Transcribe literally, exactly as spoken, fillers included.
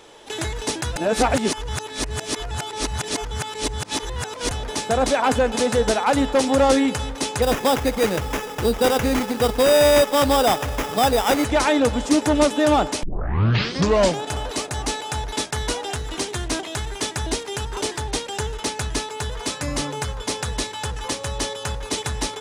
صحيح طرفي حسن بيجي در علي الطنبوراوي كرف باس ككنه والطرفي يمكن در طوقه مالا مالي علي كعينه بتشوفوا مصدمان واو